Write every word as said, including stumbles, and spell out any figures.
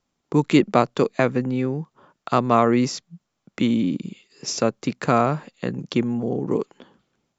Bukit Batok Avenue Amaris By Santika and Ghim Moh Road